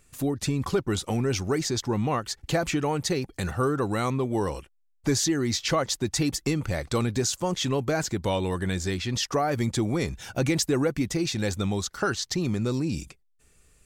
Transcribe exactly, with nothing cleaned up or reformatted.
fourteen Clippers owners' racist remarks captured on tape and heard around the world. The series charts the tape's impact on a dysfunctional basketball organization striving to win against their reputation as the most cursed team in the league.